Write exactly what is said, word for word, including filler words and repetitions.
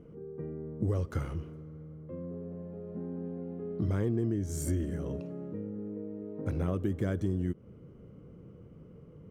Welcome. My name is Zeal, and I'll be guiding you